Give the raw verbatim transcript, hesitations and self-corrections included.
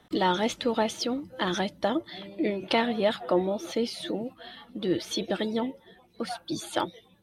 La Restauration arrêta une carrière commencée sous de si brillants auspices.